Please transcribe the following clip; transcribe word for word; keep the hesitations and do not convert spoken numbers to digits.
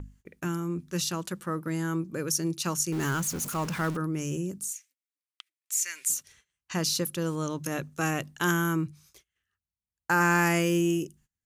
um, the shelter program. It was in Chelsea, Mass. It was called Harbor Me. It's since has shifted a little bit, but um, I